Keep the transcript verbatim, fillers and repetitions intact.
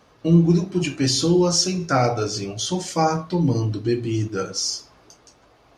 Um grupo de pessoas sentadas em um sofá tomando bebidas.